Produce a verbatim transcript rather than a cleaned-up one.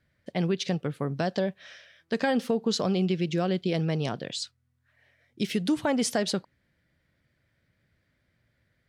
and which can perform better, the current focus on individuality, and many others. If you do find these types of